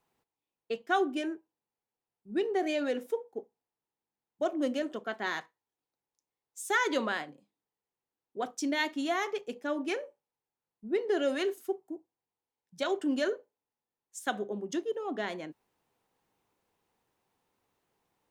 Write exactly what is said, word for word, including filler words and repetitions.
e kawgel winderewel fukko boɗgo ngel to Qatar. Sadio Mané wattinaki yaade e kawgel winderewel fukko jawtungel sabu omo jogino gañal.